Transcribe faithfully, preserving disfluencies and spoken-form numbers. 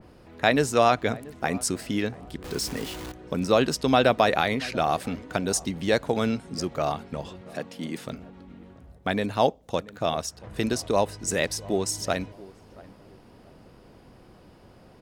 Keine Sorge, ein zu viel gibt es nicht. Und solltest du mal dabei einschlafen, kann das die Wirkungen sogar noch vertiefen. Meinen Hauptpodcast findest du auf Selbstbewusstsein